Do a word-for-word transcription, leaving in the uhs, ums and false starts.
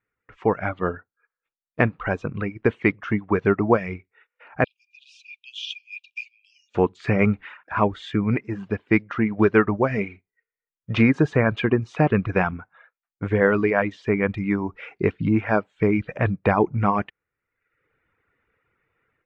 forever. And presently the fig tree withered away. And when the disciples saw it, they marveled, saying, How soon is the fig tree withered away? Jesus answered and said unto them, Verily I say unto you, if ye have faith and doubt not,